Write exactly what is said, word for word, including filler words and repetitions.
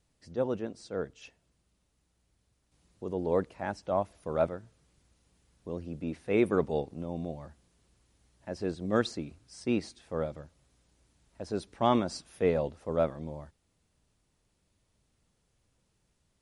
diligent search. Will the Lord cast off forever? Will he be favorable no more? Has his mercy ceased forever? Has his promise failed forevermore?